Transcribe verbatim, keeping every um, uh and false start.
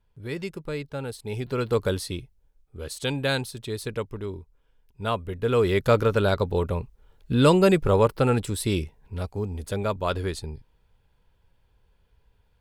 వేదికపై తన స్నేహితులతో కలిసి వెస్టర్న్ డాన్స్ చేసేటప్పుడు నా బిడ్డలో ఏకాగ్రత లేకపోవడం, లొంగని ప్రవర్తనను చూసి నాకు నిజంగా బాధవేసింది.